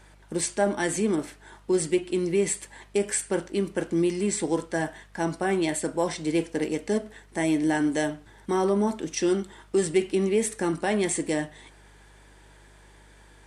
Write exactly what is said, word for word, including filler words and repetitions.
Рустам Азимов, O'zbek Invest eksport-import milliy sug'urta kompaniyasi bosh direktori etib tayinlandi. Ma'lumot uchun O'zbek Invest kompaniyasiga